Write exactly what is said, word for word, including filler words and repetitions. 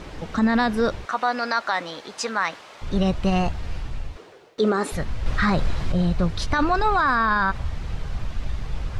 必ずカバンの中にいちまい入れています。はい。えーと、着たものは、